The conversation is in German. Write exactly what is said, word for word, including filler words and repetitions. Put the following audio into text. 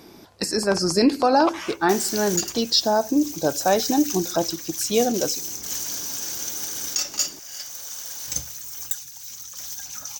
Es ist also sinnvoller, die einzelnen Mitgliedstaaten unterzeichnen und ratifizieren das